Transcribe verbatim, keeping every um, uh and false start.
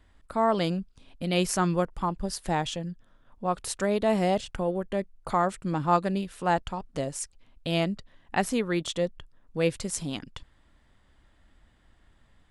Carling, in a somewhat pompous fashion, walked straight ahead toward the carved mahogany flat-top desk, and, as he reached it, waved his hand.